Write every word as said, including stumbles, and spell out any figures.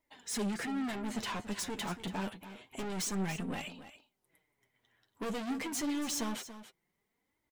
so you can remember the topics we talked about and use them right away. Whether you consider yourself